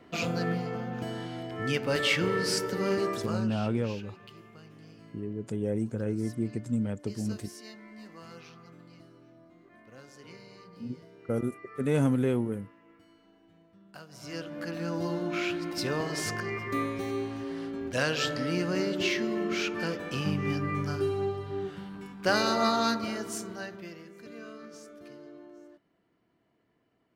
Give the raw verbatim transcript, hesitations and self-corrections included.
Не почувствует समझ में आ गया होगा ये जो तैयारी कराई गई थी कितनी महत्वपूर्ण थी। कल इतने हमले हुए, а в зеркале ложь, тёзка, дождливая чушь, а именно танец на перекрестке.